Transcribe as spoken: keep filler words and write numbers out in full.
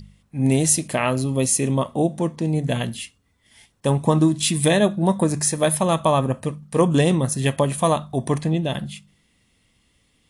nesse caso vai ser uma oportunidade. Então, quando tiver alguma coisa que você vai falar a palavra problema, você já pode falar oportunidade.